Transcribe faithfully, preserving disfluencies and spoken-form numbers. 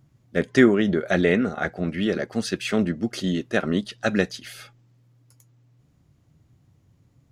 La théorie de Allen a conduit à la conception du bouclier thermique ablatif.